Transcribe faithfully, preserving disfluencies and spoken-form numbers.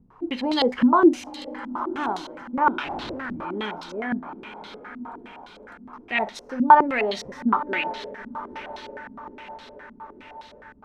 between those months. Oh, no, no, no. That's whatever it is, it's not great.